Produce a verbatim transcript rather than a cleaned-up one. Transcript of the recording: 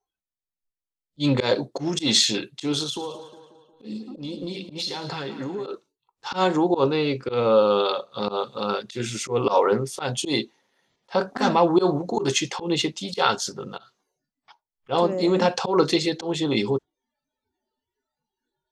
应该估计是，就是说，你你你想想看，如果他如果那个呃呃，就是说老人犯罪，他干嘛嗯，无缘无故的去偷那些低价值的呢？然后因为他对，偷了这些东西了以后，